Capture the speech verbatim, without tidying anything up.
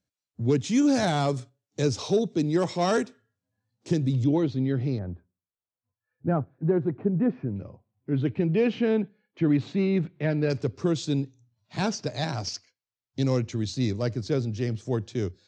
What you have as hope in your heart can be yours in your hand. Now, there's a condition, though. There's a condition to receive, and that the person has to ask in order to receive. Like it says in James four two,